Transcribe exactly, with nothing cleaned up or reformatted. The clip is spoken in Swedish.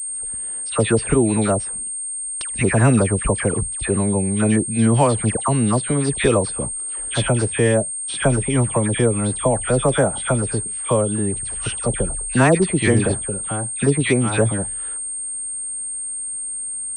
Så att jag tror nog att det kan hända att jag plockar upp det någon gång. Men nu, nu har jag så mycket annat som jag vill spela också. Jag kände det, kände det enformigt redan när det startade, så att säga. Kände det för likt första spelet. Nej, det tycker jag inte. Nej. Det tycker jag inte. Nej, okay.